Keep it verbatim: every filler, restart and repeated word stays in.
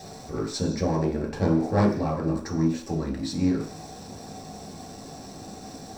said Johnny in a tone quite loud enough to reach the lady's ear.